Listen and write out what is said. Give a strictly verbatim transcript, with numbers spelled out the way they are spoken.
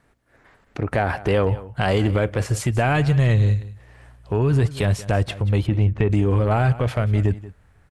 pro cartel. Aí ele vai pra essa cidade, né? Ozark, que é uma cidade tipo meio que do interior lá, com a família